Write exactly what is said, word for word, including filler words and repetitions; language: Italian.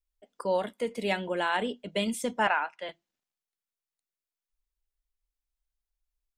Corte triangolari e ben separate.